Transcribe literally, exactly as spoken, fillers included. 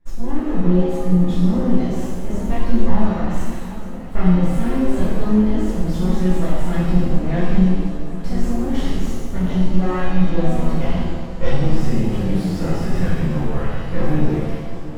Lack of ways in loneliness is affecting all of us, from the science of loneliness from sources like Scientific American to solutions from N P R and U S A Today. N B C introduces us to Tapping the Word every week.